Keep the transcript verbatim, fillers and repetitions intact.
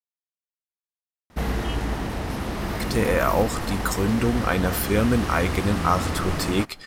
Er auch die Gründung einer firmeneigenen Artothek